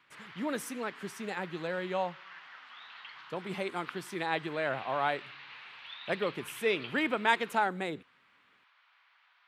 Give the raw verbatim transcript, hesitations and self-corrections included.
You want to sing like Christina Aguilera, y'all? Don't be hating on Christina Aguilera, all right? That girl could sing. Reba McEntire, maybe.